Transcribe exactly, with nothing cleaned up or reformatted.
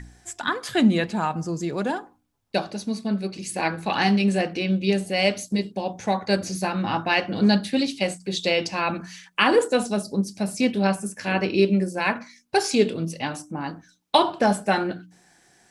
antrainiert haben, Susi, oder? Doch, das muss man wirklich sagen. Vor allen Dingen, seitdem wir selbst mit Bob Proctor zusammenarbeiten und natürlich festgestellt haben, alles das, was uns passiert, du hast es gerade eben gesagt, passiert uns erstmal. Ob das dann